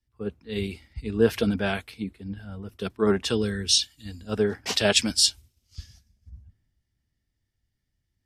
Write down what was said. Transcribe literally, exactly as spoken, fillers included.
put a, a lift on the back. You can uh, lift up rototillers and other attachments.